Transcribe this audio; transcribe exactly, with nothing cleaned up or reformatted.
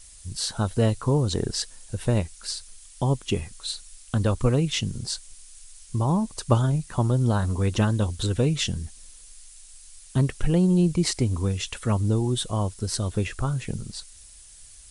have their causes, effects, objects, and operations, marked by common language and observation, and plainly distinguished from those of the selfish passions.